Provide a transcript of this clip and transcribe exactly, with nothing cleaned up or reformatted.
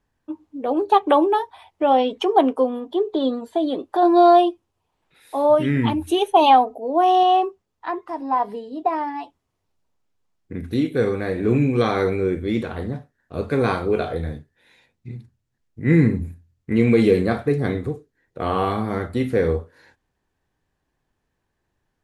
Ừm, đúng, chắc đúng đó. Rồi chúng mình cùng kiếm tiền xây dựng cơ ngơi. Ôi, Ừ. anh Chí Phèo của em, anh thật là vĩ đại. Chí Phèo này luôn là người vĩ đại nhất ở cái làng của Đại này. Ừ. Nhưng bây giờ nhắc đến hạnh phúc, đó, Chí Phèo